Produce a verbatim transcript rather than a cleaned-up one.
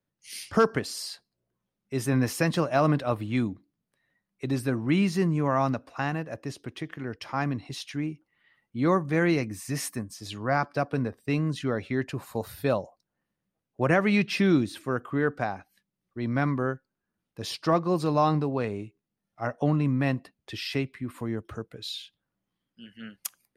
Purpose is an essential element of you. It is the reason you are on the planet at this particular time in history. Your very existence is wrapped up in the things you are here to fulfill. Whatever you choose for a career path, remember, the struggles along the way are only meant to shape you for your purpose. Mm-hmm.